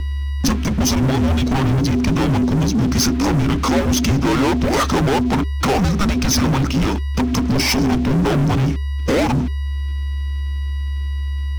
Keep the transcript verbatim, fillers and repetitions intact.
जब तक मुसलमानों ने कुरान मजीद के दामन को मजबूती से थामे रखा, उसकी हिदायत और अहकामात पर कामिल तरीके से अमल किया, तब तक वो शोहरत न बनी और